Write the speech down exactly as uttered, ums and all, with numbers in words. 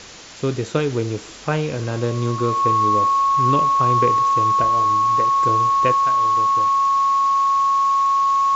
So that's why when you find another new girlfriend, you will not find back the same type of that girl, that type of girlfriend.